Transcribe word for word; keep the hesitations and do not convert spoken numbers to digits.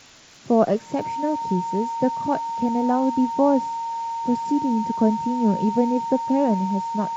for exceptional cases the court can allow divorce proceeding to continue even if the parent has not